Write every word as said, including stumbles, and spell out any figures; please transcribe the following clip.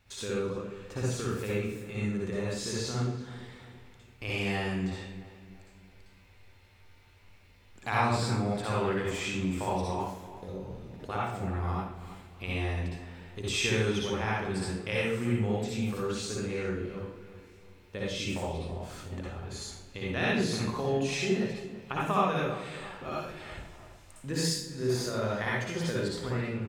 So test for faith in the D E S system. And Allison won't tell her if she falls off the platform or not. And it shows what happens in every multiverse scenario that she falls off and dies. And that is some cold shit. I thought that uh, this this uh, actress that is playing